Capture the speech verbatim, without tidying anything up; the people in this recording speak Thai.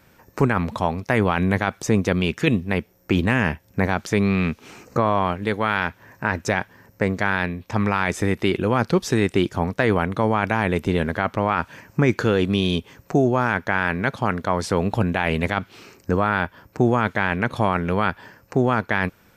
ผู้นำของไต้หวันนะครับซึ่งจะมีขึ้นในปีหน้านะครับซึ่งก็เรียกว่าอาจจะเป็นการทำลายสถิติหรือว่าทุบสถิติของไต้หวันก็ว่าได้เลยทีเดียวนะครับเพราะว่าไม่เคยมีผู้ว่าการนครเกาสงคนใดนะครับหรือว่าผู้ว่าการนครหรือว่าผู้ว่าการ